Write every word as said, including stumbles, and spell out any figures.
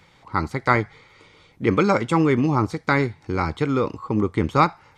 hàng xách tay. Điểm bất lợi cho người mua hàng xách tay là chất lượng không được kiểm soát